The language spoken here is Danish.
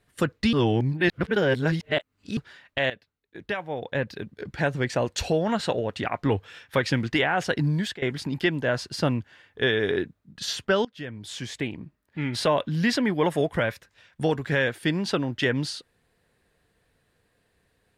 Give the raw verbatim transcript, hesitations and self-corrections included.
fordi at der hvor at Path of Exile tårner sig over Diablo, for eksempel, det er altså en nyskabelsen igennem deres sådan øh, spell gem system. Mm. Så ligesom i World of Warcraft, hvor du kan finde sådan nogle gems